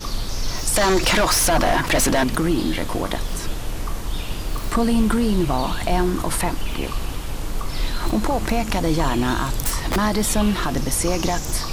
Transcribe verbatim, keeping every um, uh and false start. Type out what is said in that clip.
Sen krossade president Green rekordet. Pauline Green var en komma femtio. Hon påpekade gärna att Madison hade besegrat